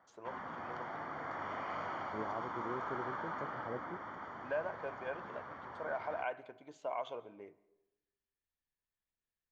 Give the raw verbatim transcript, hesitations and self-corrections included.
بس الموقف في الموقف. هي عرض الايه تلفزيون فاكر الحاجات دي؟ لا لا كان بيعرضوا، لا كنت بتفرج على حلقة عادي، كانت بتيجي الساعة عشرة بالليل.